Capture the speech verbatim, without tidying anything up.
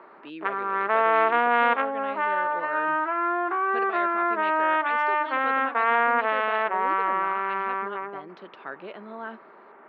be regularly, whether you use a pill organizer or put it by your coffee maker. I still plan to put them by my coffee maker, but believe it or not, I have not been to Target in the last